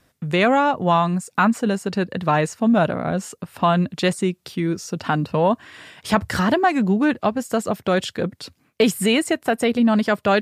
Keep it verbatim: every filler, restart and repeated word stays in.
Vera Wong's Unsolicited Advice for Murderers von Jesse Q. Sutanto. Ich habe gerade mal gegoogelt, ob es das auf Deutsch gibt. Ich sehe es jetzt tatsächlich noch nicht auf Deutsch.